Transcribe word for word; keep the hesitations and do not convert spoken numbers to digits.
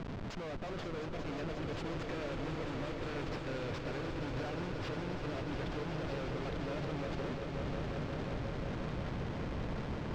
No, a taula segurament perquè hi ha aplicacions que nosaltres estarem utilitzant, són aplicacions relacionades amb la salut.